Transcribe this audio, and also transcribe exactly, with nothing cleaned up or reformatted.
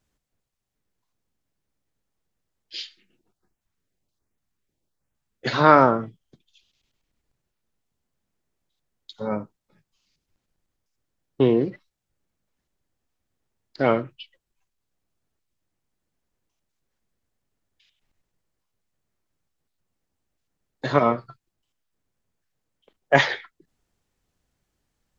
हाँ हाँ। हम्म। हाँ हाँ।